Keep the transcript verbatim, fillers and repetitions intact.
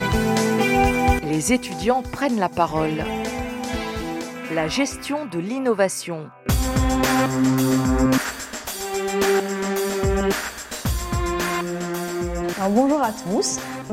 Les étudiants prennent la parole. La gestion de l'innovation. Alors, bonjour à tous.